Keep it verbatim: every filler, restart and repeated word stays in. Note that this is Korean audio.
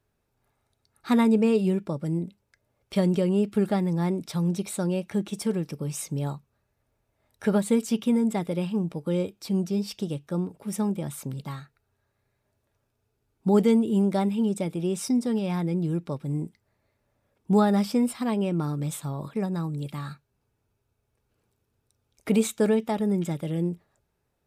하나님의 율법은 변경이 불가능한 정직성의 그 기초를 두고 있으며 그것을 지키는 자들의 행복을 증진시키게끔 구성되었습니다. 모든 인간 행위자들이 순종해야 하는 율법은 무한하신 사랑의 마음에서 흘러나옵니다. 그리스도를 따르는 자들은